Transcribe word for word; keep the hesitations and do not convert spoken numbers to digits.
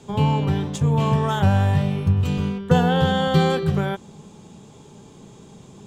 moment to arrive.